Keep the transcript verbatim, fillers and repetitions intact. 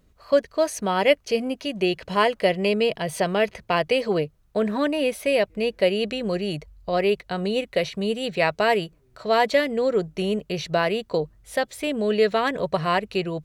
खुद को स्मारक चिह्न की देखभाल करने में असमर्थ पाते हुए, उन्होंने इसे अपने करीबी मुरीद और एक अमीर कश्मीरी व्यापारी ख्वाजा नूर उद दीन इशबारी को सबसे मूल्यवान उपहार के रूप